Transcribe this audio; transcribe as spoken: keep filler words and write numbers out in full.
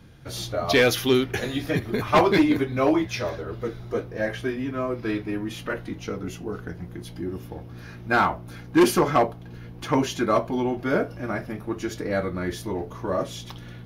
stuff. Jazz flute. And you think, how would they even know each other? But but actually, you know, they, they respect each other's work. I think it's beautiful. Now, this will help toast it up a little bit, and I think we'll just add a nice little crust.